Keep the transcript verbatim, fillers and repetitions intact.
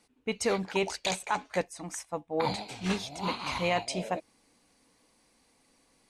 Bitte umgeht das Abkürzungsverbot nicht mit kreativer